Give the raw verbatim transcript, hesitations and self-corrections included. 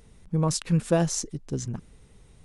You must confess it does not.